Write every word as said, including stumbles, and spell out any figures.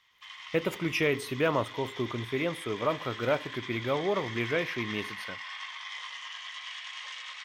Это включает в себя Московскую конференцию в рамках графика переговоров в ближайшие месяцы.